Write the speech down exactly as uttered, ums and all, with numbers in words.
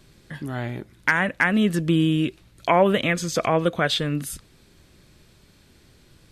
Right. I, I need to be all the answers to all the questions